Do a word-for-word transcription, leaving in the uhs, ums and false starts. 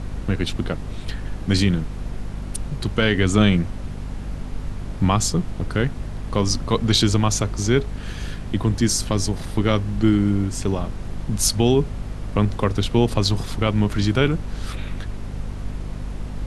Como é que eu ia te explicar? Imagina, tu pegas em massa, ok? Deixas a massa a cozer e quando isso fazes um refogado de, sei lá, de cebola. Pronto, cortas a cebola, fazes um refogado numa frigideira.